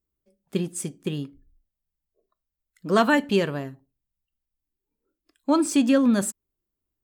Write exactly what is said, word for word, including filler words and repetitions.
тридцать три. Глава первая. Он сидел на